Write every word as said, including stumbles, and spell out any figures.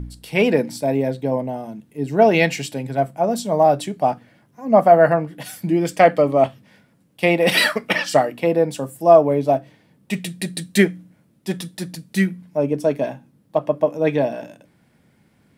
This cadence that he has going on is really interesting because I've I listened to a lot of Tupac. I don't know if I've ever heard him do this type of uh, cadence, sorry, cadence or flow where he's like do do do do do do do do do, like it's like a like a